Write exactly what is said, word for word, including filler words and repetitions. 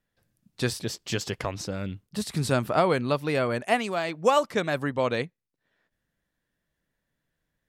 Just, just, just a concern. Just a concern for Owen. Lovely Owen. Anyway, welcome everybody